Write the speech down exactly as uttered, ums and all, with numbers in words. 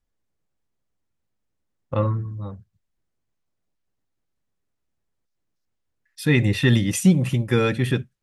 嗯，所以你是理性听歌，就是